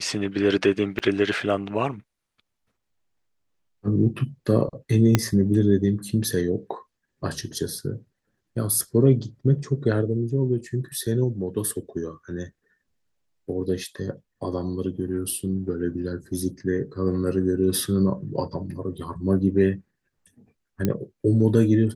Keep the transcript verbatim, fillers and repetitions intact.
İsmini bilir dediğin birileri falan var mı? YouTube'da en iyisini bilir dediğim kimse yok açıkçası. Ya spora gitmek çok yardımcı oluyor çünkü seni o moda sokuyor. Hani orada işte adamları görüyorsun, böyle güzel fizikli kadınları görüyorsun, adamları yarma gibi. Hani o moda giriyorsun.